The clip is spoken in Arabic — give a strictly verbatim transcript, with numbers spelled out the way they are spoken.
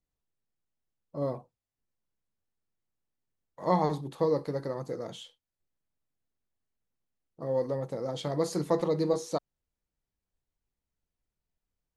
اه اه، هظبطها لك كده كده ما تقلقش. اه والله ما تقلقش، انا بس الفترة دي بس.